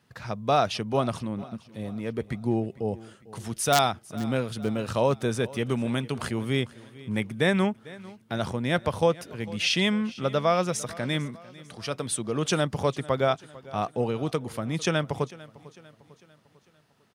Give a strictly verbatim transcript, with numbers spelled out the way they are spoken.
הבא שבו אנחנו נהיה בפיגור, או קבוצה, אני אומר במרכאות הזה, תהיה במומנטום חיובי נגדנו, אנחנו נהיה פחות רגישים לדבר הזה, השחקנים, תחושת המסוגלות שלהם פחות תיפגע, העוררות הגופנית שלהם פחות